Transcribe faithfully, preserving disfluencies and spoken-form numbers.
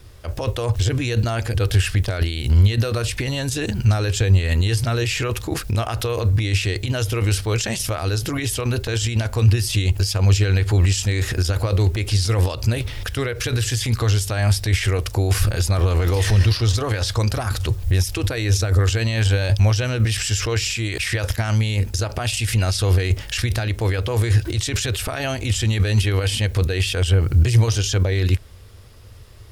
Po to, żeby jednak do tych szpitali nie dodać pieniędzy, na leczenie nie znaleźć środków, no a to odbije się i na zdrowiu społeczeństwa, ale z drugiej strony też i na kondycji samodzielnych publicznych zakładów opieki zdrowotnej, które przede wszystkim korzystają z tych środków z Narodowego Funduszu Zdrowia, z kontraktu. Więc tutaj jest zagrożenie, że możemy być w przyszłości świadkami zapaści finansowej szpitali powiatowych i czy przetrwają i czy nie będzie właśnie podejścia, że być może trzeba je likwidować.